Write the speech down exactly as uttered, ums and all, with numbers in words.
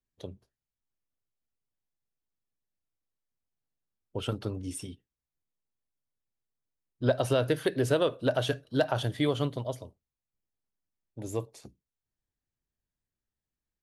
واشنطن. واشنطن دي سي. لا اصل هتفرق لسبب، لا عشان لا عشان في واشنطن اصلا. بالظبط.